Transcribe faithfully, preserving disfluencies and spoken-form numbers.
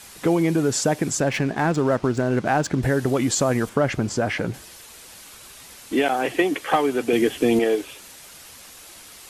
going into the second session as a representative as compared to what you saw in your freshman session? Yeah, I think probably the biggest thing is